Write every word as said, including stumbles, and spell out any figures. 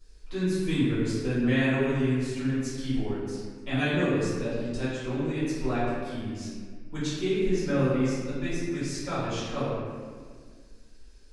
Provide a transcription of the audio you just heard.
Den's fingers then ran over the instrument's keyboards, and I noticed that he touched only its black keys, which gave his melodies a basically Scottish color.